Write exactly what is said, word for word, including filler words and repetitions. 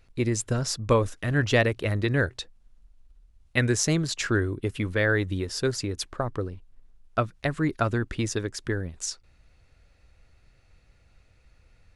It is thus both energetic and inert. And the same is true, if you vary the associates properly, of every other piece of experience.